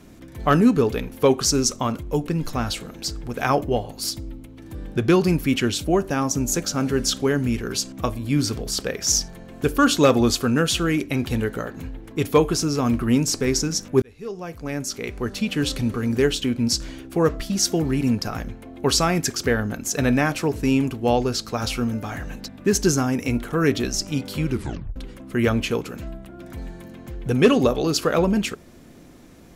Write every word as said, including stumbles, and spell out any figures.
Our new building focuses on open classrooms without walls. The building features four thousand six hundred square meters of usable space. The first level is for nursery and kindergarten. It focuses on green spaces with a hill-like landscape where teachers can bring their students for a peaceful reading time or science experiments in a natural-themed wall-less classroom environment. This design encourages E Q development for young children. The middle level is for elementary.